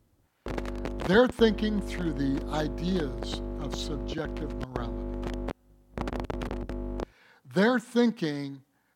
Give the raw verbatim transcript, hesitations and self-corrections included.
They're thinking through the ideas of subjective morality. They're thinking